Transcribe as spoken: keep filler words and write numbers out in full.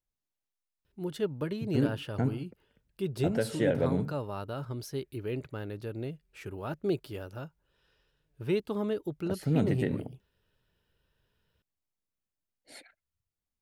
मुझे बड़ी Itu निराशा kan हुई कि जिन atas सुविधाओं siaga-mu. का वादा हमसे इवेंट मैनेजर ने शुरुआत में किया था, वे तो हमें उपलब्ध そうな ही んで नहीं てんの हुईं।